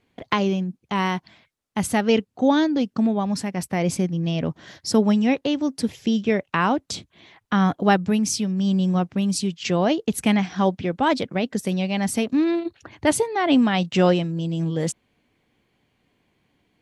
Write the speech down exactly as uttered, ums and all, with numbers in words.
a, a, a saber cuándo y cómo vamos a gastar ese dinero. So when you're able to figure out uh, what brings you meaning, what brings you joy, it's going to help your budget, right? Because then you're going to say, mm, that's not in my joy and meaning list.